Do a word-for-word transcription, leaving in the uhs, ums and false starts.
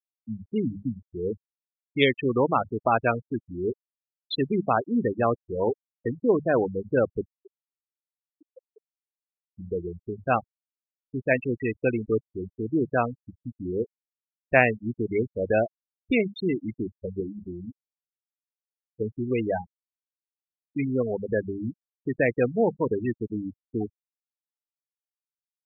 以至于力竭。第二处罗马书八章四节，使律法义的要求成就在我们这不信的人身上。第三处是哥林多前书六章十七节，但与主联合的，便是与主成为一灵。重新喂养，运用我们的灵，是在这末后的日子里主